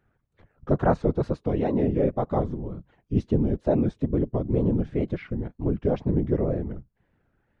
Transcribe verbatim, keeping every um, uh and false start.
Как раз это состояние я и показываю. Истинные ценности были подменены фетишами, мультяшными героями.